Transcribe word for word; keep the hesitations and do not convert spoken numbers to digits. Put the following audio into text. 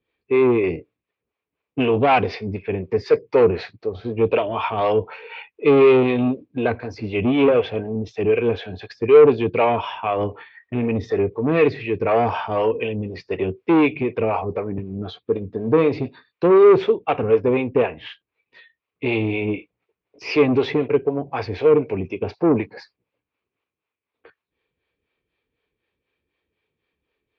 eh, lugares, en diferentes sectores. Entonces, yo he trabajado en la Cancillería, o sea, en el Ministerio de Relaciones Exteriores, yo he trabajado en el Ministerio de Comercio, yo he trabajado en el Ministerio T I C, he trabajado también en una superintendencia, todo eso a través de veinte años, eh, siendo siempre como asesor en políticas públicas.